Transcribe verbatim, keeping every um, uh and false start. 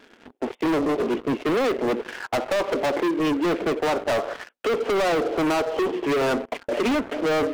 всему городу снесено, это вот остался последний единственный квартал. То ссылаются на отсутствие средств,